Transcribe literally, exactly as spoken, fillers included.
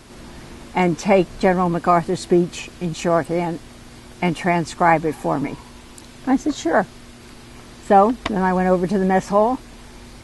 and take General MacArthur's speech in shorthand and transcribe it for me. I said, sure. So then I went over to the mess hall